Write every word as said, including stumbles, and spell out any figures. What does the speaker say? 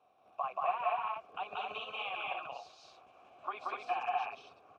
By that, I mean animals. Refresh.